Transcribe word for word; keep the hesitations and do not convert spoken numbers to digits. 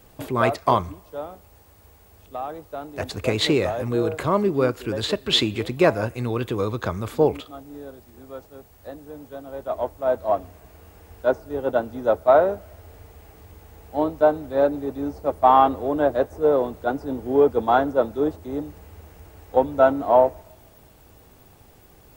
light on. That's the case here, and we would calmly work through the set procedure together in order to overcome the fault. Engine generator off light on. Das wäre dann dieser Fall. Und dann werden wir dieses Verfahren ohne Hetze und ganz in Ruhe gemeinsam durchgehen, um dann auch